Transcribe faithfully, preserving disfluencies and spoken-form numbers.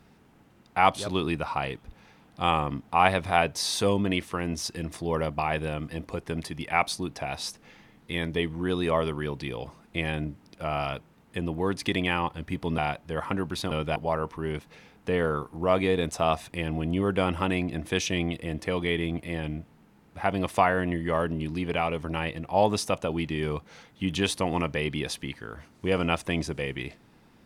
Absolutely yep. the hype. Um, I have had so many friends in Florida buy them and put them to the absolute test, and they really are the real deal. And uh, in the word's getting out, and people that they're one hundred percent of that waterproof. They're rugged and tough, and when you are done hunting and fishing and tailgating and having a fire in your yard and you leave it out overnight and all the stuff that we do, you just don't want to baby a speaker. We have enough things to baby.